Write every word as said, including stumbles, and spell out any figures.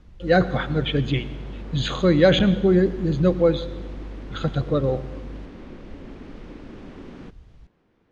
иақәҳмыршәаӡеит. Зхы иашамкәа иазныҟәаз ихаҭақәа роуп.